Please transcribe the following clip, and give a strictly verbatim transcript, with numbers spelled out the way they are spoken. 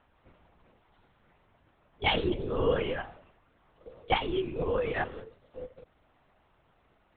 Chạy người à, chạy người à.